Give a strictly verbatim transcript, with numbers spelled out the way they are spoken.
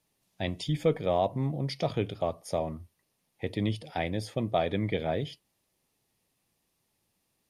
Ein tiefer Graben und Stacheldrahtzaun, hätte nicht eines von beidem gereicht?